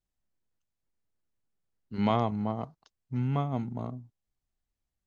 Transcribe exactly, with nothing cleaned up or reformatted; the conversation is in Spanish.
Mamá, mamá.